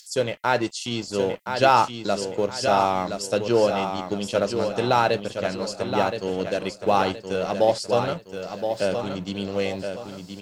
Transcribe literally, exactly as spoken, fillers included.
ha deciso già la scorsa stagione di cominciare a smantellare, perché hanno scambiato Derrick White a Boston, eh, quindi diminuendo